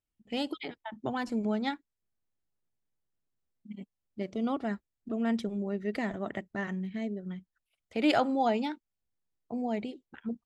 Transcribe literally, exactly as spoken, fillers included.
Thế quyết định là bông lan trứng muối nhá. Để, để tôi nốt vào bông lan trứng muối với cả gọi đặt bàn này, hai việc này. Thế thì ông mua ấy nhá, ông mua ấy đi bạn mua.